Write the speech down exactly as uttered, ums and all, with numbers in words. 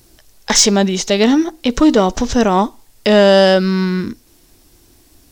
assieme ad Instagram, e poi dopo però ehm,